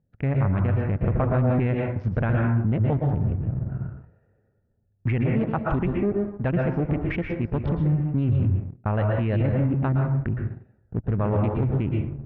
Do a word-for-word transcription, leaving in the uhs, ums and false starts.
a maďarské propagandě zbraň neocenitelná. V Ženevě a v Curychu dali se koupit všechny potřebné knihy, ale i reví a nápis. To trvalo i později.